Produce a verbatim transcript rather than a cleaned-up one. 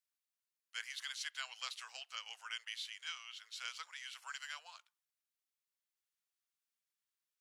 that he's going to sit down with Lester Holt over at N B C News and says, I'm going to use it for anything I want.